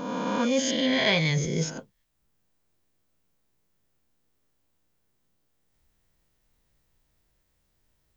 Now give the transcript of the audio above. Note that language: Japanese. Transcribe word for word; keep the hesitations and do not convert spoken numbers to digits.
骨付きみたいなやつですか。